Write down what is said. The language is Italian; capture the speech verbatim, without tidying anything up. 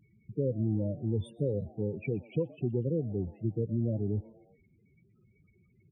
determina lo sport, cioè ciò che dovrebbe determinare lo sport.